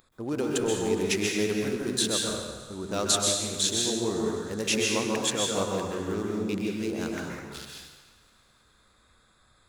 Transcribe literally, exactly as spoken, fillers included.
The widow told me that she had made a pretty good supper, but without speaking a single word, and that she had locked herself up in her room immediately afterwards.